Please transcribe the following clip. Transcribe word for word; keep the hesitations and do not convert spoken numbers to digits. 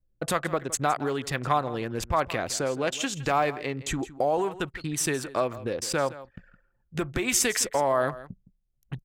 talk about that's not really Tim Connolly in this podcast. So let's just dive into all of the pieces of this. So the basics are